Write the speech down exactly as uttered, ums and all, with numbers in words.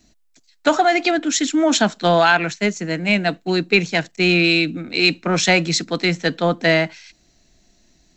Το είχαμε δει και με τους σεισμούς αυτό, άλλωστε, έτσι δεν είναι, που υπήρχε αυτή η προσέγγιση, υποτίθεται τότε,